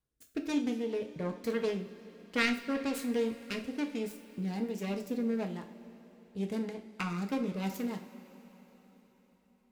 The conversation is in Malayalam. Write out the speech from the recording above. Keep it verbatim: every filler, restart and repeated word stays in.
ഹോസ്പിറ്റൽ ബില്ലിലെ ഡോക്ടറുടെയും ട്രാൻസ്പോർട്ടേഷന്റെയും അധിക ഫീസ് ഞാൻ വിചാരിച്ചിരുന്നതല്ല. ഇതെന്നെ ആകെ നിരാശനാ.